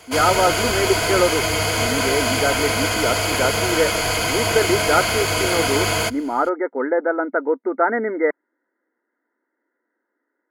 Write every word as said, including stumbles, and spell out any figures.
ಯಾವಾಗಲೂ ಮೇಲಿಗೆ ಕೇಳೋದು. ನಿಮಗೆ ಈಗಾಗಲೇ ಬಿ ಪಿ ಅಷ್ಟು ಜಾಸ್ತಿ ಇದೆ. ಊಟದಲ್ಲಿ ಜಾಸ್ತಿ ತಿನ್ನೋದು ನಿಮ್ಮ ಆರೋಗ್ಯಕ್ಕೆ ಒಳ್ಳೇದಲ್ಲ ಅಂತ ಗೊತ್ತು ತಾನೇ ನಿಮಗೆ?